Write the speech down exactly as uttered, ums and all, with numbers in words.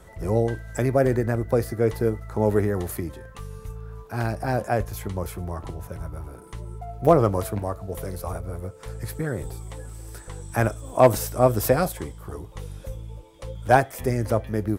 They all, anybody that didn't have a place to go to, come over here, we'll feed you. Uh, uh, uh, it's the most remarkable thing I've ever, one of the most remarkable things I've ever experienced. And of, of the South Street crew, that stands up maybe